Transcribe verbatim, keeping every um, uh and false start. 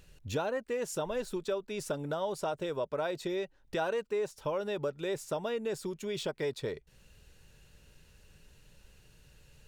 જ્યારે તે સમય સૂચવતી સંજ્ઞાઓ સાથે વપરાય છે ત્યારે તે સ્થળને બદલે સમયને સૂચવી શકે છે.